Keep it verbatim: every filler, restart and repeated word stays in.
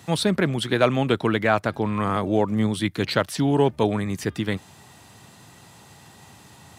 Come sempre Musiche dal Mondo è collegata con World Music Charts Europe, un'iniziativa in